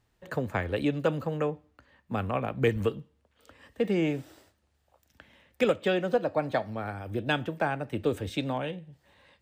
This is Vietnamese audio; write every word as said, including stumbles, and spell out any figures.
không phải là yên tâm không đâu, mà nó là bền vững. Thế thì cái luật chơi nó rất là quan trọng mà Việt Nam chúng ta thì tôi phải xin nói